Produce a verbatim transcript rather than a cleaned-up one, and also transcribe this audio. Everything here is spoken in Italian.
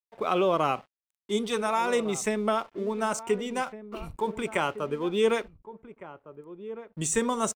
Allora, in generale allora, mi sembra una schedina complicata, devo dire. Complicata, devo dire. Mi sembra una